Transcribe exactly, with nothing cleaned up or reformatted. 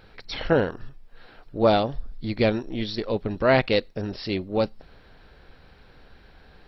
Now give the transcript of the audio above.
term? Well, you can use the open bracket and see what